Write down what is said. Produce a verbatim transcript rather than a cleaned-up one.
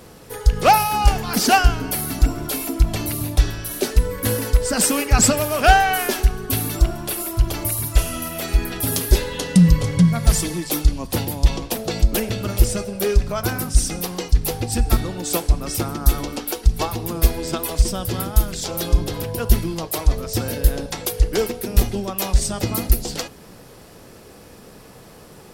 Ô, machão! Se a swingação vai morrer. Cada sorriso de uma foto, lembrança do meu coração. Sentado no sofá da sala, falamos a nossa paixão. Eu digo a palavra certa, eu canto a nossa paixão.